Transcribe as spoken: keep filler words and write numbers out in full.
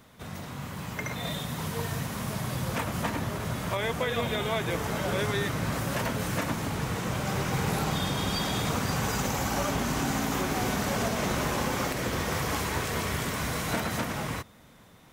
ਆਏ ਭਾਈ ਨੂੰ ਚਲੋ ਅੱਜ ਆਏ ਭਾਈ